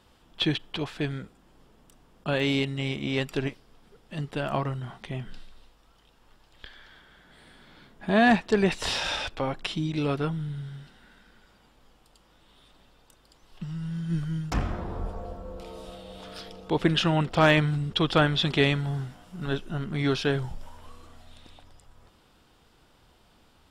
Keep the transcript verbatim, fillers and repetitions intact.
tuttugu og fimm að eiginni í endur, endur árunu, ok. Þetta er litt, bara kíla þetta. Mm. Búið að finna svona one time, two times in game um, U S A.